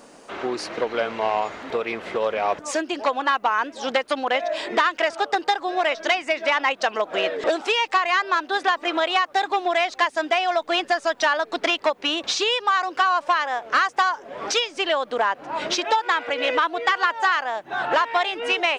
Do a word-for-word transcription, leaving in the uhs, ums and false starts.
pus problema Dorin Florea. Sunt din comuna Band, județul Mureș, dar am crescut în Târgu Mureș, treizeci de ani aici am locuit. În fiecare an m-am dus la primăria Târgu Mureș ca să-mi dea o locuință socială cu trei copii și mă aruncau afară. Asta cinci zile a durat și tot n-am primit. M-am mutat la țară, la părinții mei.